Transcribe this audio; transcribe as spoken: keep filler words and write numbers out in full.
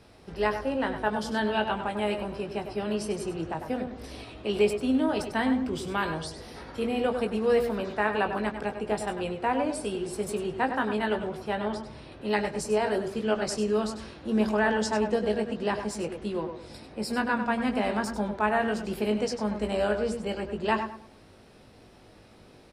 Reciclaje lanzamos una nueva campaña de concienciación y sensibilización. El destino está en tus manos. Tiene el objetivo de fomentar las buenas prácticas ambientales y sensibilizar también a los murcianos en la necesidad de reducir los residuos y mejorar los hábitos de reciclaje selectivo. Es una campaña que además compara los diferentes contenedores de reciclaje